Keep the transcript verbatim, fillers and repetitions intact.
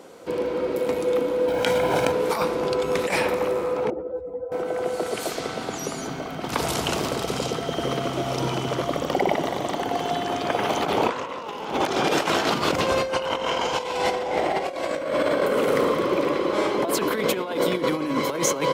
What's a creature like you doing in a place like